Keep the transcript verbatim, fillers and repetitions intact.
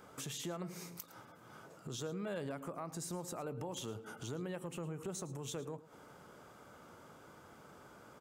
chrześcijan, że my jako antysemowcy, ale Boży, że my jako członkowie Królestwa Bożego